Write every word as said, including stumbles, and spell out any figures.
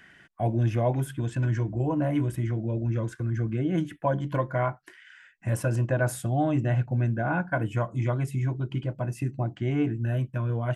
alguns jogos que você não jogou, né? E você jogou alguns jogos que eu não joguei, e a gente pode trocar essas interações, né? Recomendar, cara, jo- joga esse jogo aqui que é parecido com aquele, né? Então eu acho